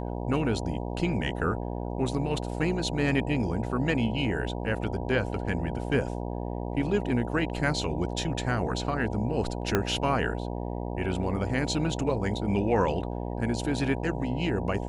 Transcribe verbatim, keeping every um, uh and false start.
known as the Kingmaker, was the most famous man in England for many years after the death of Henry the Fifth. He lived in a great castle with two towers higher than most church spires. It is one of the handsomest dwellings in the world and is visited every year by